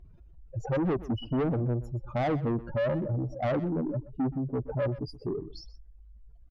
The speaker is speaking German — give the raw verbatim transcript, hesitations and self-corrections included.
Es handelt sich hier um den Zentralvulkan eines eigenen aktiven Vulkansystems.